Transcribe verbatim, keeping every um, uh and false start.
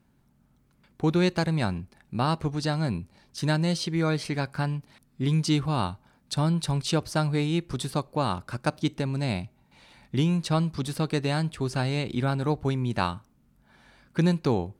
보도에 따르면 마 부부장은 지난해 십이월 실각한 링지화 전 정치협상회의 부주석과 가깝기 때문에 링 전 부주석에 대한 조사의 일환으로 보입니다. 그는 또